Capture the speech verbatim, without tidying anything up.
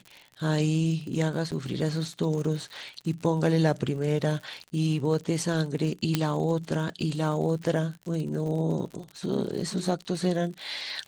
ahí y haga sufrir a esos toros y póngale la primera y bote sangre y la otra y la otra. Uy, no, eso- esos actos eran